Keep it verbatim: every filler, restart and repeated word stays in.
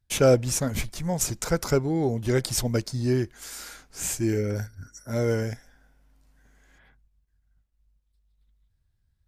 Chat abyssin, effectivement, c'est très très beau. On dirait qu'ils sont maquillés. C'est. euh, ah ouais.